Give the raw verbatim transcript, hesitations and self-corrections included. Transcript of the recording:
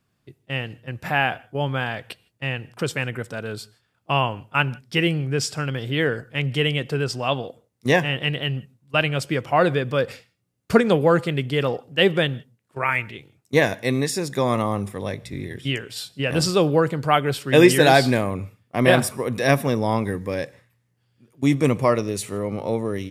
and and Pat Womack and Chris Vandegrift, that is, um, on getting this tournament here and getting it to this level. Yeah. And, and, and letting us be a part of it, but putting the work in to get a, they've been grinding. Yeah. And this has gone on for like two years. Years. Yeah. yeah. This is a work in progress for At years. least that I've known. I mean, yeah. it's definitely longer, but we've been a part of this for over a